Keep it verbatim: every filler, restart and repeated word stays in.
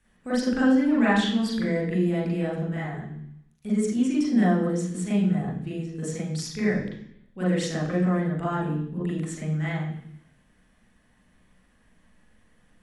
For supposing a rational spirit be the idea of a man, it is easy to know what is the same man, viz. The same spirit, whether separate or in a body, will be the same man.